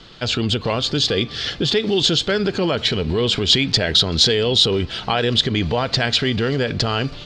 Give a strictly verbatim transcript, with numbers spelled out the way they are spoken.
classrooms across the state. The state will suspend the collection of gross receipt tax on sales, so items can be bought tax-free during that time.